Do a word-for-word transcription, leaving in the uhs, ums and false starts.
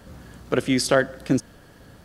But if you start